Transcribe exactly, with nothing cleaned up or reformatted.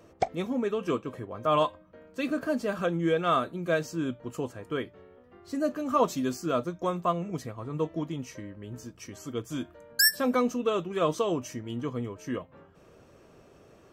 年后没多久就可以玩到了。这一颗看起来很圆啊，应该是不错才对。现在更好奇的是啊，这官方目前好像都固定取名字，取四个字。像刚出的独角兽取名就很有趣哦。